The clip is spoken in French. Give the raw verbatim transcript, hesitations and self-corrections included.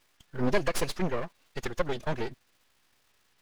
Le modèle d'Axel Springer était le tabloïd anglais.